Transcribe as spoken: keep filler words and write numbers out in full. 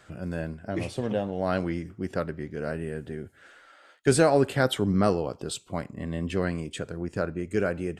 And then, I don't know, somewhere down the line, we, we thought it'd be a good idea to do, because all the cats were mellow at this point and enjoying each other. We thought it'd be a good idea